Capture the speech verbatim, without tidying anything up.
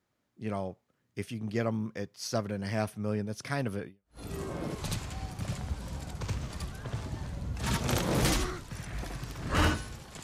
you know, if you can get them at seven and a half million, that's kind of a.